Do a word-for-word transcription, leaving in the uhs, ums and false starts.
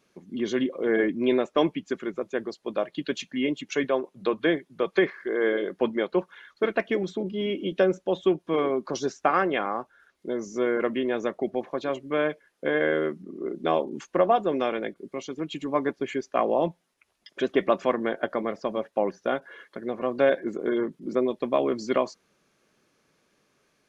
jeżeli nie nastąpi cyfryzacja gospodarki, to ci klienci przejdą do, do tych podmiotów, które takie usługi i ten sposób korzystania z robienia zakupów chociażby no, wprowadzą na rynek. Proszę zwrócić uwagę, co się stało. Wszystkie platformy e-commerce'owe w Polsce tak naprawdę zanotowały wzrost